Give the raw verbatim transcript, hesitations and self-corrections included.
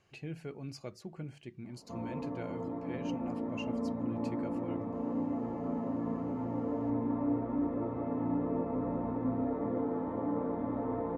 Mit Hilfe unserer zukünftigen Instrumente der europäischen Nachbarschaftspolitik erfolgen.